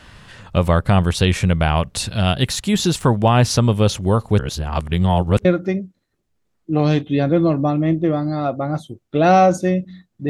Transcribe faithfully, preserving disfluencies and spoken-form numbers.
of our conversation about uh, excuses for why some of us work with already. Los estudiantes normalmente van a, van a sus clases.